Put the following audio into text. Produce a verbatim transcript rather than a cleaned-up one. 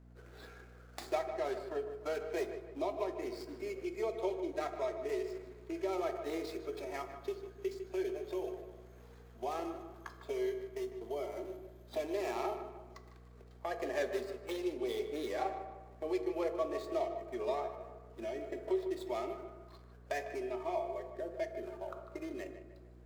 Duck goes for bird feet. Not like this. If, you, if you're talking duck like this, you go like this, you put your house, just this two, that's all. One, two, eat the worm. So now, I can have this anywhere here, and we can work on this knot if you like. You know, you can push this one back in the hole, like go back in the hole, get in there.